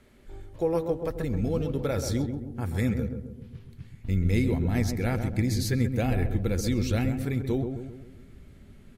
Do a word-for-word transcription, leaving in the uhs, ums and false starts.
coloca o patrimônio do Brasil à venda. Em meio à mais grave crise sanitária que o Brasil já enfrentou,